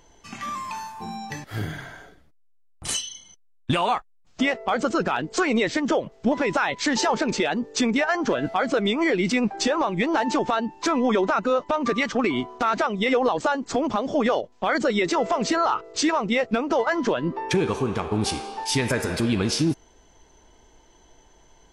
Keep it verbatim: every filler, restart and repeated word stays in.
了二，爹，儿子自感罪孽深重，不配再是孝圣前，请爹恩准儿子明日离京，前往云南就藩。政务有大哥帮着爹处理，打仗也有老三从旁护佑，儿子也就放心了。希望爹能够恩准。这个混账东西，现在怎就一门心思？